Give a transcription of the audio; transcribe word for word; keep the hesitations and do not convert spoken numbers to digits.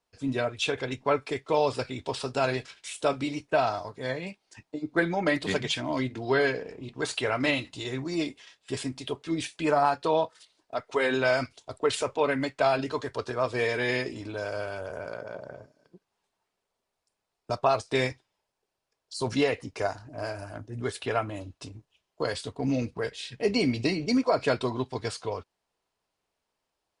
quindi alla ricerca di qualche cosa che gli possa dare stabilità, ok? E in quel momento sa che Sì. c'erano i due, i due schieramenti e lui si è sentito più ispirato a quel, a quel sapore metallico che poteva avere il, eh, la parte sovietica, eh, dei due schieramenti. Questo comunque. E dimmi, di- dimmi qualche altro gruppo che ascolti.